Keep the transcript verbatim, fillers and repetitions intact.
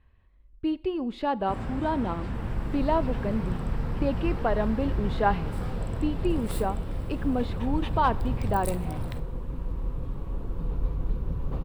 PT Usha ਦਾ ਪੂਰਾ ਨਾਮ ਪਿਲਾਵੁਕੰਦੀ ਟੇਕੇ ਪਰੰਬਿਲ ਊਸ਼ਾ ਹੈ। ਪੀਟੀ ਊਸ਼ਾ ਇੱਕ ਮਸ਼ਹੂਰ ਭਾਰਤੀ ਖਿਡਾਰਨ ਹੈ।